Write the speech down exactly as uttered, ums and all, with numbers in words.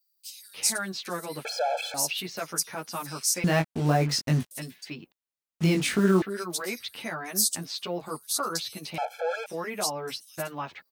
Karen struggled to herself. She suffered cuts on her face, neck, legs, and, and feet. The intruder, intruder raped Karen and stole her purse containing forty dollars, then left her.